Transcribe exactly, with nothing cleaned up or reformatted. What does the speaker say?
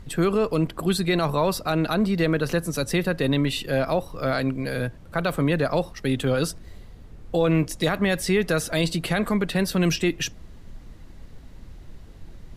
ich höre. Und Grüße gehen auch raus an Andi, der mir das letztens erzählt hat, der nämlich äh, auch äh, ein äh, Bekannter von mir, der auch Spediteur ist. Und der hat mir erzählt, dass eigentlich die Kernkompetenz von dem Ste-